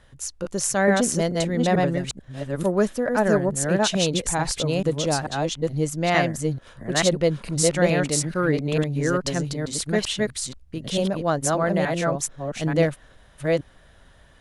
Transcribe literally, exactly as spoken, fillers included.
But the sergeant meant to remember them, for with their utterance a change passed over the judge and his manners, which had been constrained and hurried during his attempted description, became at once more natural, and therefore